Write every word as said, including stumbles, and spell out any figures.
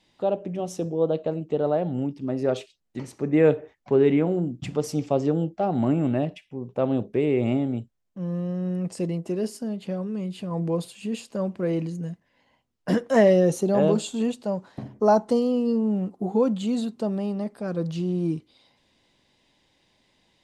O cara pedir uma cebola daquela inteira lá é muito, mas eu acho que eles podia, poderiam, tipo assim, fazer um tamanho, né? Tipo, tamanho P M. Hum, seria interessante, realmente. É uma boa sugestão para eles, né? É, seria uma boa É, sugestão. Lá tem o rodízio também, né, cara? De